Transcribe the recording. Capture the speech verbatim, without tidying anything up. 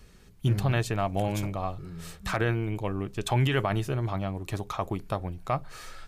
인터넷이나 뭔가 그렇죠. 음. 다른 걸로 이제 전기를 많이 쓰는 방향으로 계속 가고 있다 보니까